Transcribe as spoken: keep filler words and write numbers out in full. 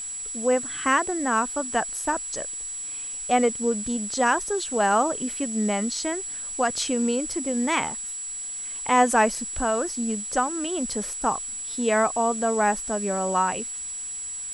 we've had enough of that subject. And it would be just as well if you'd mention what you mean to do next, as I suppose you don't mean to stop here all the rest of your life.